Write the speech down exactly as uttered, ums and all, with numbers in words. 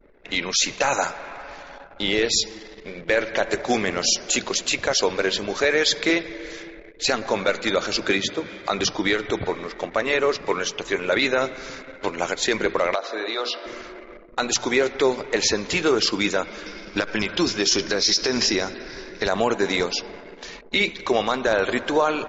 inusitada, y es ver catecúmenos, chicos y chicas, hombres y mujeres, que se han convertido a Jesucristo, han descubierto por unos compañeros, por una situación en la vida, por la, siempre por la gracia de Dios, han descubierto el sentido de su vida, la plenitud de su existencia, el amor de Dios. Y, como manda el ritual,